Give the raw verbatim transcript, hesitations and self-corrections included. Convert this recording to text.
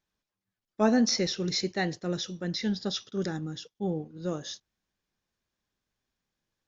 Poden ser sol·licitants de les subvencions dels programes u, dos.